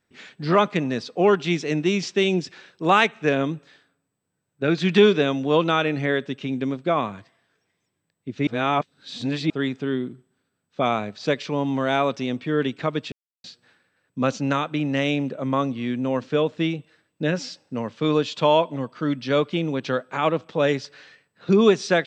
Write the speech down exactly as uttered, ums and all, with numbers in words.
drunkenness, orgies, and these things like them, those who do them will not inherit the kingdom of God. Ephesians three through five. Sexual immorality, impurity, covetousness must not be named among you, nor filthiness, nor foolish talk, nor crude joking, which are out of place. Who is sexual